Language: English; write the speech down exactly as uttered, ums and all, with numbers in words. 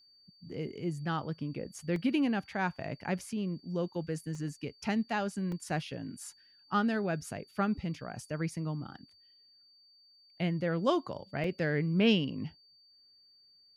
is not looking good. So they're getting enough traffic. I've seen local businesses get ten thousand sessions on their website from Pinterest every single month. And they're local, right? They're in Maine.